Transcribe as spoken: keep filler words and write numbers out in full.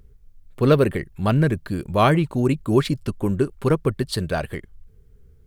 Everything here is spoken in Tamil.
புலவர்கள் மன்னருக்கு வாழி கூறிக் கோஷித்துக் கொண்டு புறப்பட்டுச் சென்றார்கள்.